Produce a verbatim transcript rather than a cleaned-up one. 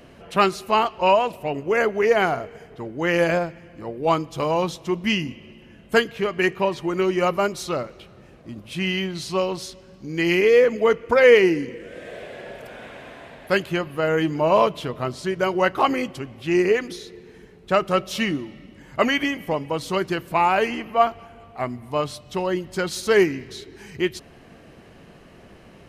Transfer us from where we are to where you want us to be. Thank you because we know you have answered. In Jesus' name we pray. Thank you very much. You can see that we're coming to James chapter two. I'm reading from verse twenty-five and verse twenty-six. It's